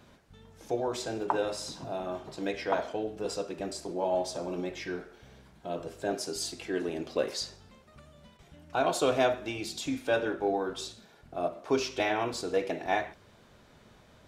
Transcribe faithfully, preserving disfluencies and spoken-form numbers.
force into this uh, to make sure I hold this up against the wall, so I want to make sure uh, the fence is securely in place. I also have these two feather boards uh, pushed down so they can act